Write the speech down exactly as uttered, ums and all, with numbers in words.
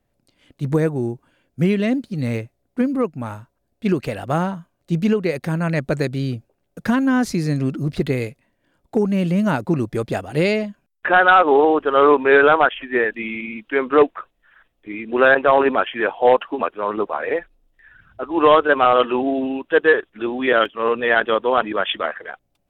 ဒီပွဲကိုမေရီလန်းပြည်နယ် Springbrook မှာပြုလုပ်ခဲ့တာပါဒီပြုလုပ်တဲ့အခမ်းအနားနဲ့ပတ်သက်ပြီးအခမ်းအနားစီစဉ်သူတူဖြစ်တဲ့ကိုနေလင်းကအခုလိုပြောပြပါတယ်အခမ်းအနားကိုကျွန်တော်တို့မေရီလန်းမှာရှိတဲ့ဒီ Springbrook ဒီမူလန်းကျောင်းလေးမှာရှိတဲ့ hall တစ်ခုမှာကျွန်တော်တို့လုပ်ပါတယ်အခုတော့ဒီမှာလူတက်တဲ့လူရကျွန်တော်တို့နေရာကျော်သုံးရာဒီပါရှိပါတယ်ခင်ဗျ